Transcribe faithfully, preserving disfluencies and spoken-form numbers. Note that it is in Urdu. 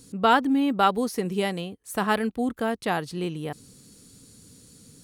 بعد میں بابو سندھیا نے سہارنپور کا چارج لے لیا۔